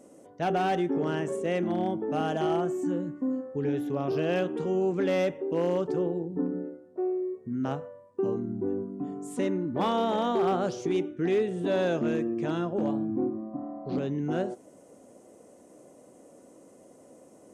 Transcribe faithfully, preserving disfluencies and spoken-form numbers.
Tabac du coin, c'est mon palace, où le soir je retrouve les poteaux. Ma pomme, c'est moi, je suis plus heureux qu'un roi. Je ne me